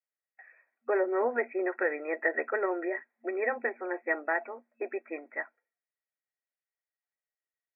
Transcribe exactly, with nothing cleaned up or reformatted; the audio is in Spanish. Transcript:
Con los nuevos vecinos provenientes de Colombia, vinieron personas de Ambato y Pichincha.